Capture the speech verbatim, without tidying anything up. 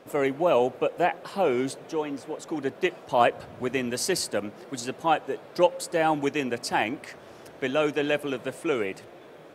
very well, but that hose joins what's called a dip pipe within the system, which is a pipe that drops down within the tank below the level of the fluid.